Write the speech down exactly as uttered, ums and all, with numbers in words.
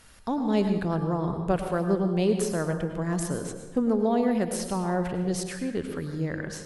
All might have gone wrong but for a little maidservant of Brass's, whom the lawyer had starved and mistreated for years.